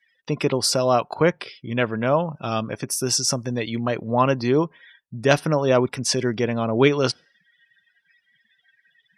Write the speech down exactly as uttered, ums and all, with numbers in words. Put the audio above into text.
think it'll sell out quick. You never know. Um, if it's this is something that you might want to do, definitely I would consider getting on a wait list.